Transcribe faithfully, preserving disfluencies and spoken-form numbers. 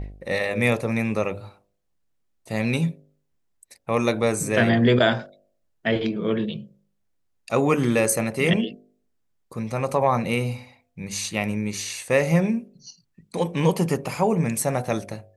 آه مية وتمانين درجة. فاهمني؟ هقول لك بقى ازاي. تمام، ليه بقى؟ ايوه، قول لي. اول سنتين يعني. كنت انا طبعا ايه، مش يعني مش فاهم نقطة التحول من سنة تالتة.